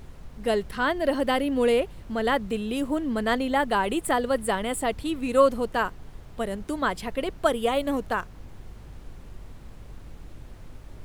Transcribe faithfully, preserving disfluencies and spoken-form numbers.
गलथान रहदारीमुळे मला दिल्लीहून मनालीला गाडी चालवत जाण्यासाठी विरोध होता, परंतु माझ्याकडे पर्याय नव्हता.